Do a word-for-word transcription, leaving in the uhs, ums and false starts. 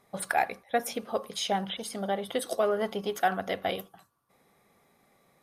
ოსკარი, რაც ჰიპ-ჰოპის ჟანრში სიმღერისთვის ყველაზე დიდი წარმატება იყო.